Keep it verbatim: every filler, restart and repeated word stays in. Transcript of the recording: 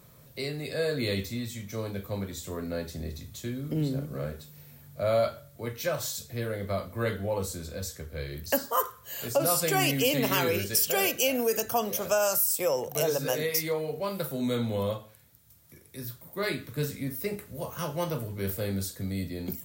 In the early eighties, you joined the Comedy Store in nineteen eighty-two, mm. is that right? Uh, we're just hearing about Greg Wallace's escapades. It's oh, nothing straight new in, to Harry. You, straight that? in with a controversial yeah. element. Uh, your wonderful memoir is great because you think, what? how wonderful to be a famous comedian